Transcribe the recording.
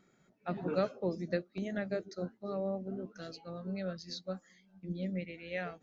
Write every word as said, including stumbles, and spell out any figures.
avuga ko bidakwiye na gato ko habaho guhutazwa bamwe bazizwa imyemerere yabo